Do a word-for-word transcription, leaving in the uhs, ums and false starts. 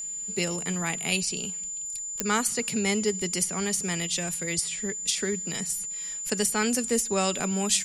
bill and write eighty. The master commended the dishonest manager for his shrewdness. For the sons of this world are more